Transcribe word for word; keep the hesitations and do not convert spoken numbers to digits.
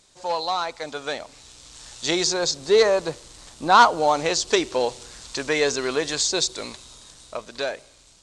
for like unto them. Jesus did not want his people to be as the religious system of the day.